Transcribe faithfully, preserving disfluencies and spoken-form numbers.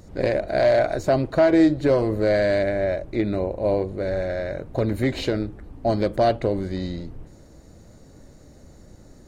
uh, uh, some courage of, uh, you know, of uh, conviction on the part of the